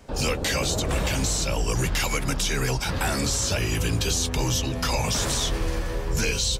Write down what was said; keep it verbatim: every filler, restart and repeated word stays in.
The customer can sell the recovered material and save in disposal costs. This